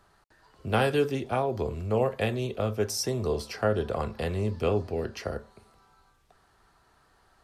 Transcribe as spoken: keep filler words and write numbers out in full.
Neither the album nor any of its singles charted on any Billboard chart.